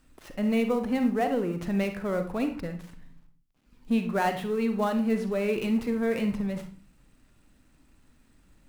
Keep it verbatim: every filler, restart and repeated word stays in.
enabled him readily to make her acquaintance. He gradually won his way into her intimacy.